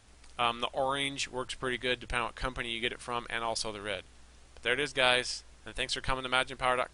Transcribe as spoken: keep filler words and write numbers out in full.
Um, the orange works pretty good depending on what company you get it from, and also the red. But there it is, guys. And thanks for coming to Magin Power dot com.